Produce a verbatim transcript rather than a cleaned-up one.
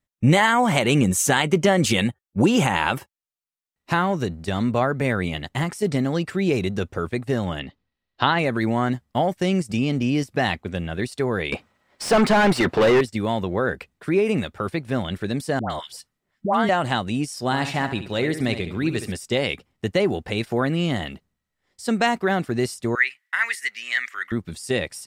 Now heading inside the dungeon, we have How the Dumb Barbarian Accidentally Created the Perfect Villain. Hi everyone, All Things D and D is back with another story. Sometimes your players do all the work, creating the perfect villain for themselves. Find out how these slash-happy players make a grievous mistake that they will pay for in the end. Some background for this story: I was the D M for a group of six,